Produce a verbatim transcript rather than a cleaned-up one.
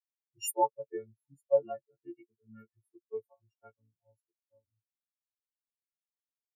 Die Sportart werden Fußball, Leichtathletik und American Football Veranstaltungen ausgetragen.